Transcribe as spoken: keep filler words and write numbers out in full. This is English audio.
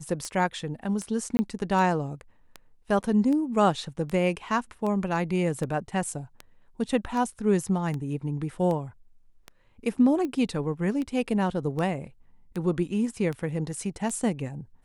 his abstraction and was listening to the dialogue, felt a new rush of the vague, half-formed ideas about Tessa, which had passed through his mind the evening before. If Mona Ghita were really taken out of the way, it would be easier for him to see Tessa again,